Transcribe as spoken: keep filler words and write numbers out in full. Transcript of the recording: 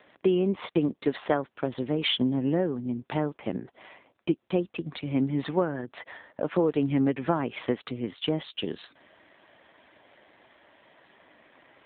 The instinct of self-preservation alone impelled him, dictating to him his words, affording him advice as to his gestures.